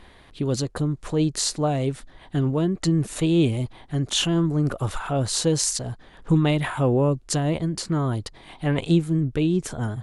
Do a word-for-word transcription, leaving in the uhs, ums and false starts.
He was a complete slave, and went in fear and trembling of her sister, who made her work day and night, and even beat her.